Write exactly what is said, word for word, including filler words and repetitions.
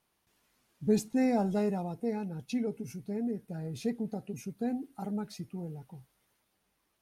Beste aldaera batean atxilotu zuten eta exekutatu zuten armak zituelako.